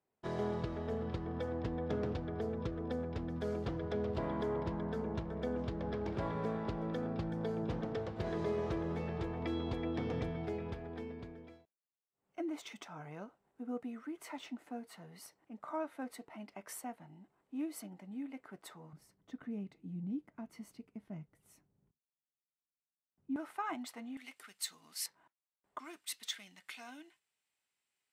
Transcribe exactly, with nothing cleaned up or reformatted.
In this tutorial, we will be retouching photos in Corel Photo Paint X seven using the new liquid tools to create unique artistic effects. You'll find the new liquid tools grouped between the clone